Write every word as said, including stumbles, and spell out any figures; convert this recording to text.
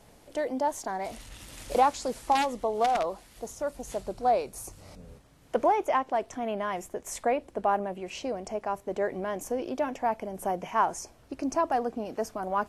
dirt and dust on it, it actually falls below the surface of the blades. The blades act like tiny knives that scrape the bottom of your shoe and take off the dirt and mud so that you don't track it inside the house. You can tell by looking at this one walking